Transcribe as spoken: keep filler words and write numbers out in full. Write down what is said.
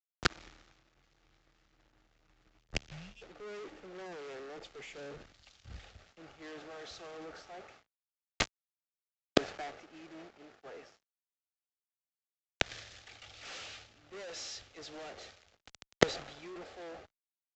Great pavilion, that's for sure. And here's what our soil looks like. It's back to Eden in place. This is what this beautiful